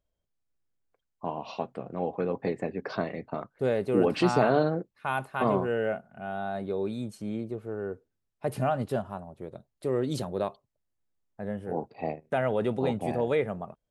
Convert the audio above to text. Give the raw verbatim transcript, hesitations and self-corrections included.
哦，好的，那我回头可以再去看一看。对，就是我之前，他，他，他就嗯，是呃，有一集就是还挺让你震撼的，我觉得就是意想不到，还真是。OK 但是我就不给你剧透 OK，为什么了。